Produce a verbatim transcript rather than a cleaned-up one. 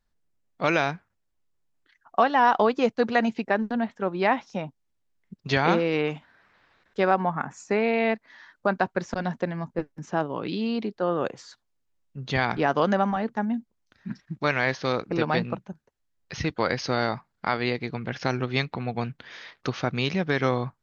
Hola, Hola, oye, estoy planificando nuestro viaje. ¿ya? Eh, ¿Qué vamos a hacer? ¿Cuántas personas tenemos pensado ir y todo eso? ¿Y Ya. a dónde vamos a ir también? Bueno, eso Que es lo más depende. importante. Sí, pues eso habría que conversarlo bien como con tu familia, pero